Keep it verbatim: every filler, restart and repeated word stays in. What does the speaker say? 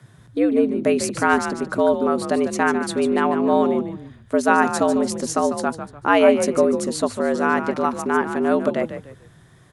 You needn't be surprised to be called most any time between now and morning, for as I told Mister Salter, I ain't a-going to suffer as I did last night for nobody.